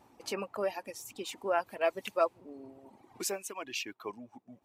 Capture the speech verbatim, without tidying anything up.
ce min kawai haka suke shigowa Karabatu babu kusan sama da shekaru hudu